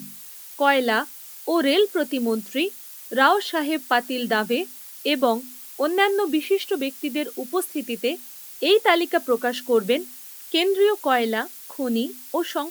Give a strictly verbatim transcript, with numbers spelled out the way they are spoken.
কয়লা ও রেল প্রতিমন্ত্রী রাও সাহেব পাতিল দাভে এবং অন্যান্য বিশিষ্ট ব্যক্তিদের উপস্থিতিতে এই তালিকা প্রকাশ করবেন কেন্দ্রীয় কয়লা, খনি ও